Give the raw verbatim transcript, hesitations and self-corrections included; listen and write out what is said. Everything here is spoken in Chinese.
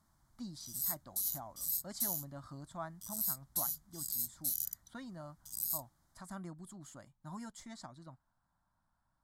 地形太陡峭了，而且我们的河川通常短又急促，所以呢，哦，常常留不住水，然后又缺少这种